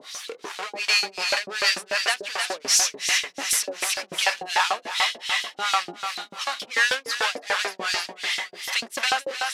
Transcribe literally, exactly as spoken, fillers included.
writing, whatever it is, that, that's your voice. And so you can get that out. Um, who cares what everyone thinks about it?